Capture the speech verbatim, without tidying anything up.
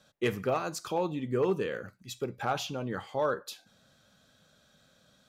if God's called you to go there, He's put a passion on your heart,